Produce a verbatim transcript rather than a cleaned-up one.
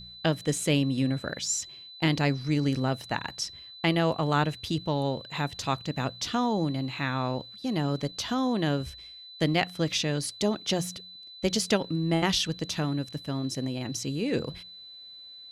of the same universe. And I really love that. I know a lot of people have talked about tone and how, you know, the tone of the Netflix shows don't just, they just don't mesh with the tone of the films in the M C U.